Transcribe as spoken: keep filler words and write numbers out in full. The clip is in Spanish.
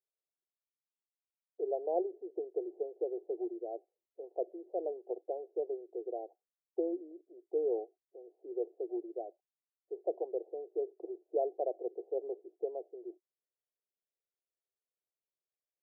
El análisis de inteligencia de seguridad enfatiza la importancia de integrar T I y T O en ciberseguridad. Esta convergencia es crucial para proteger los sistemas industriales